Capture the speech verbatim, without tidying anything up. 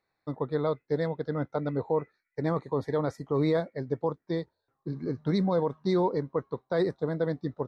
en cualquier lado tenemos que tener un estándar mejor, tenemos que considerar una ciclovía, el deporte, el, el turismo deportivo en Puerto Octay es tremendamente importante.